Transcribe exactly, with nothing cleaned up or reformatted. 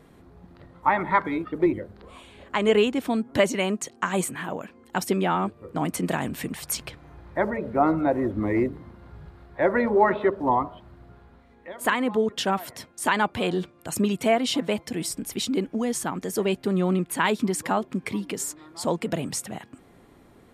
I am happy to be here. Eine Rede von Präsident Eisenhower aus dem Jahr neunzehnhundertdreiundfünfzig. Every gun that is made, every warship launched. Seine Botschaft, sein Appell, das militärische Wettrüsten zwischen den U S A und der Sowjetunion im Zeichen des Kalten Krieges soll gebremst werden.